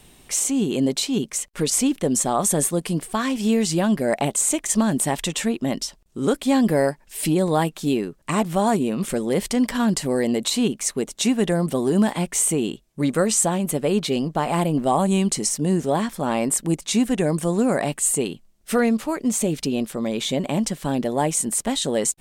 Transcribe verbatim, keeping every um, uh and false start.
C in the cheeks perceived themselves as looking five years younger at six months after treatment. Look younger, feel like you. Add volume for lift and contour in the cheeks with Juvederm Voluma X C. Reverse signs of aging by adding volume to smooth laugh lines with Juvederm Volure X C. For important safety information and to find a licensed specialist,